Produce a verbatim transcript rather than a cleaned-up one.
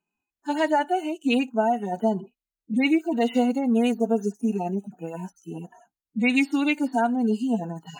कहा जाता है कि एक बार राजा ने देवी को दशहरे में जबरदस्ती लाने का प्रयास किया था। देवी सूर्य के सामने नहीं आना था,